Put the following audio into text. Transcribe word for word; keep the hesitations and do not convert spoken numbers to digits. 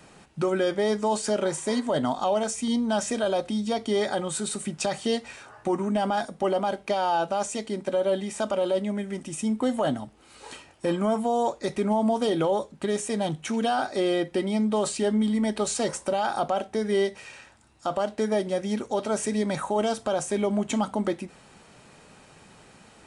W dos R seis, bueno, ahora sí nace la latilla que anunció su fichaje por, una, por la marca Dacia, que entrará lisa para el año dos mil veinticinco. Y bueno, el nuevo, este nuevo modelo crece en anchura eh, teniendo cien milímetros extra, aparte de, aparte de añadir otra serie de mejoras para hacerlo mucho más competitivo.